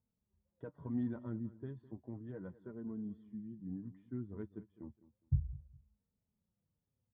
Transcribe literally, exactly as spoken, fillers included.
Quatre mille invités sont conviés à la cérémonie suivie d'une luxueuse réception.